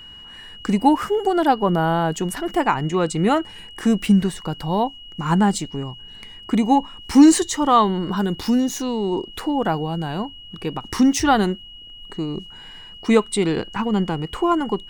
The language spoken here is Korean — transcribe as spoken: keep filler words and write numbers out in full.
그리고 흥분을 하거나 좀 상태가 안 좋아지면 그 빈도수가 더 많아지고요. 그리고 분수처럼 하는 분수토라고 하나요? 이렇게 막 분출하는 그 구역질을 하고 난 다음에 토하는 것